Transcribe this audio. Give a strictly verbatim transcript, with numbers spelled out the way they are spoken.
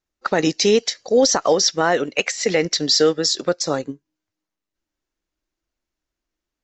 Qualität, großer Auswahl und exzellentem Service überzeugen.